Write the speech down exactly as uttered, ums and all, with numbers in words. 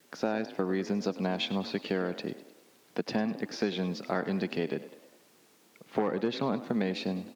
excised for reasons of national security. The ten excisions are indicated. For additional information,